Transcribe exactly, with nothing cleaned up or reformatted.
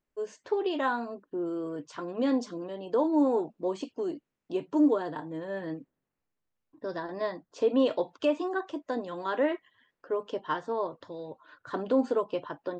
그 스토리랑 그 장면, 장면이 너무 멋있고 예쁜 거야 나는. 그래서 나는 재미없게 생각했던 영화를 그렇게 봐서 더 감동스럽게 봤던